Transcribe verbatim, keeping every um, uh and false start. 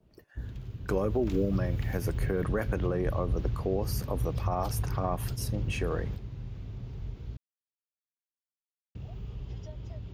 Global warming has occurred rapidly over the course of the past half-century.